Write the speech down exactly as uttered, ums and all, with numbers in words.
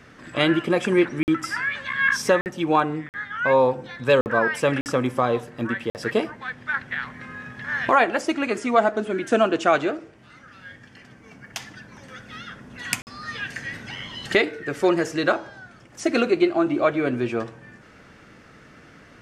and the connection rate reads seventy-one or thereabout, seventy, seventy-five M B P S, okay? Alright, let's take a look and see what happens when we turn on the charger. Okay, the phone has lit up. Let's take a look again on the audio and visual.